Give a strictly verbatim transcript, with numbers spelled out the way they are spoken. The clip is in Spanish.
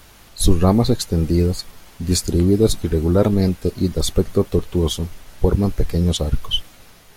Sus ramas extendidas, distribuidas irregularmente y de aspecto tortuoso, forman pequeños arcos.